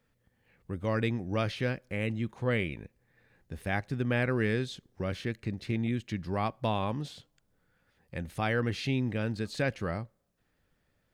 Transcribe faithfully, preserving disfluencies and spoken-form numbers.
Regarding Russia and Ukraine, the fact of the matter is Russia continues to drop bombs and fire machine guns, et cetera,